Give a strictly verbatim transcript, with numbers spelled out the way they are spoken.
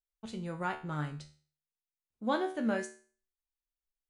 not in your right mind. One of the most